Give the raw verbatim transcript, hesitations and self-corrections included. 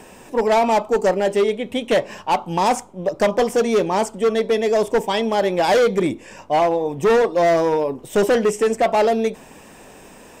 programme आपको करना चाहिए कि ठीक है आप मास्क कंपलसरी है, मास्क जो नहीं पहनेगा उसको फाइन मारेंगे, आई एग्री, जो सोशल डिस्टेंस का पालन नहीं